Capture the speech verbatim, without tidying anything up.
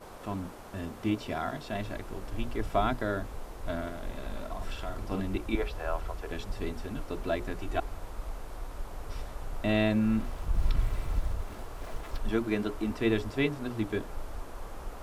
van uh, dit jaar zijn ze eigenlijk al drie keer vaker uh, uh, afgeschakeld dan in de eerste helft van tweeduizend tweeëntwintig. Dat blijkt uit die data. En het is ook bekend dat in tweeduizend tweeëntwintig liepen